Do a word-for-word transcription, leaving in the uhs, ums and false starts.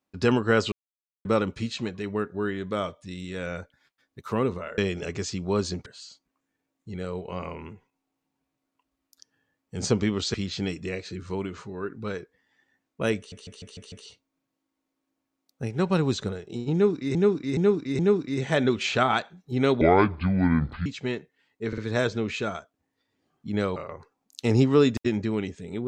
the Democrats were about impeachment. They weren't worried about the uh, the coronavirus. And I guess he was impeached. You know, um, and some people say impeaching, they, they actually voted for it, but like, like nobody was gonna, you know, you know, you know, you know, it had no shot. You know, why do an impeachment if, if it has no shot? You know, uh, and he really didn't do anything. It was